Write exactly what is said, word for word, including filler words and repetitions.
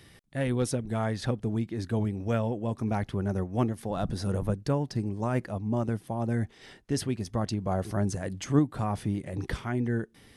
Hey, what's up, guys? Hope the week is going well. Welcome back to another wonderful episode of Adulting Like a Mother Father. This week is brought to you by our friends at Drew Coffee and Kinder.